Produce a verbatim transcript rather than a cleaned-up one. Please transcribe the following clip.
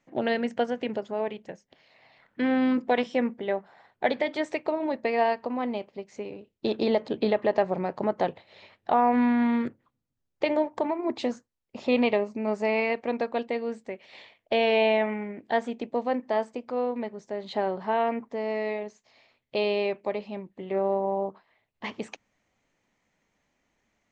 uno de mis pasatiempos favoritos. Mm, por ejemplo, ahorita yo estoy como muy pegada como a Netflix y, y, y la, y la plataforma como tal. Am, Tengo como muchos géneros, no sé de pronto cuál te guste. Em, así tipo fantástico, me gustan Shadowhunters, eh, por ejemplo, ay, es